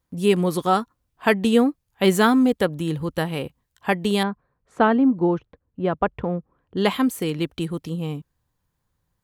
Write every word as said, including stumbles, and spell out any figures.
یہ مضغہ ہڈیوں عظام میں تبدیل ہوتا ہے ہڈیاں سالم گوشت یا پٹھوں لحم سے لپٹی ہوتی ہیں ۔